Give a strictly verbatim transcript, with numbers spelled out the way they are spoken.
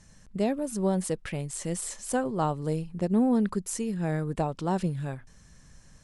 There was once a princess so lovely that no one could see her without loving her.